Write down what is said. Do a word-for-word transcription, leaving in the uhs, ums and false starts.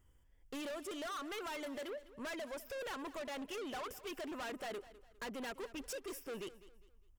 ఈ రోజుల్లో అమ్మే వాళ్ళందరూ వాళ్ళ వస్తువులు అమ్ముకోవడానికి లౌడ్ స్పీకర్లు వాడతారు. అది నాకు పిచ్చెక్కిస్తుంది.